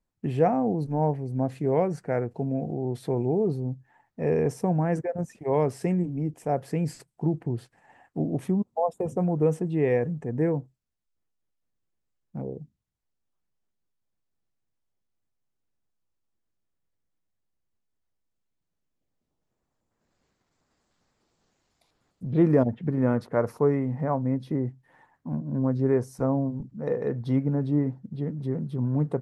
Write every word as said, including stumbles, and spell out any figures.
Já os novos mafiosos, cara, como o Soloso, eh, são mais gananciosos, sem limites, sabe? Sem escrúpulos. O, o filme mostra essa mudança de era, entendeu? É. Brilhante, brilhante, cara. Foi realmente um- uma direção eh, digna de, de, de, de muita